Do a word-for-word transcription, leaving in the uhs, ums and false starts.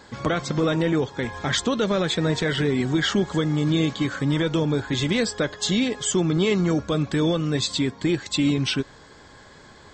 Праца была нялёгкай. А што давалася найцяжэй? Вышукванне нейкіх невядомых звестак ці сумненне ў пантэоннасці тых ці іншых?